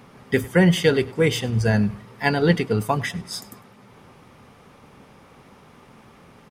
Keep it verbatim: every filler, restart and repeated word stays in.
differential equations and analytical functions.